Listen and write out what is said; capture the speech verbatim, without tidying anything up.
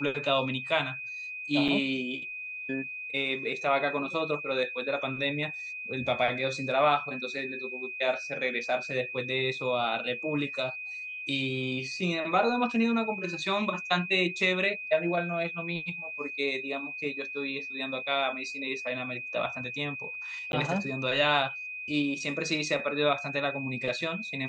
República Dominicana y eh, estaba acá con nosotros, pero después de la pandemia el papá quedó sin trabajo, entonces le tocó quedarse, regresarse después de eso a República. Y sin embargo hemos tenido una conversación bastante chévere. Ya igual no es lo mismo porque digamos que yo estoy estudiando acá medicina y esa vaina me quita bastante tiempo, él Ajá. está estudiando allá y siempre sí se ha perdido bastante la comunicación. Sin